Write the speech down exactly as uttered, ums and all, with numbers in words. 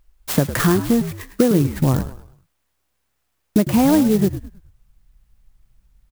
Subconscious release work. Michaela uses